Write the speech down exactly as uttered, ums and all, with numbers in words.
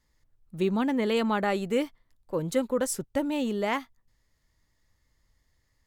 விமான நிலையமாடா இது, கொஞ்சம் கூட சுத்தமே இல்ல.